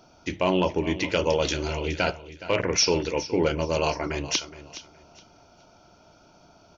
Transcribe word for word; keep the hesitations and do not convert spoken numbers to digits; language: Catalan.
participar en la política de la Generalitat per resoldre el problema de la remença.